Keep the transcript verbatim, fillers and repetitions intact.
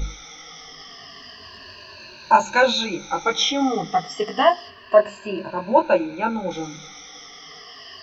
А скажи, а почему так всегда такси работаю я нужен?